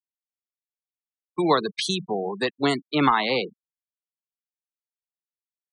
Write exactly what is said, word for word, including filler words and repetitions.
Who are the people that went M I A?